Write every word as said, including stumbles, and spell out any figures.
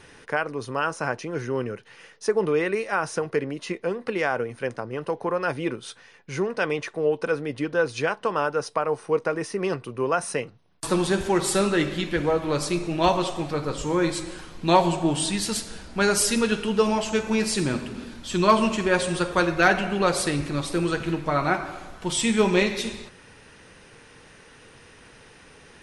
Carlos Massa Ratinho Júnior. Segundo ele, a ação permite ampliar o enfrentamento ao coronavírus, juntamente com outras medidas já tomadas para o fortalecimento do LACEN. Estamos reforçando a equipe agora do LACEN com novas contratações, novos bolsistas, mas acima de tudo é o nosso reconhecimento. Se nós não tivéssemos a qualidade do LACEN que nós temos aqui no Paraná, possivelmente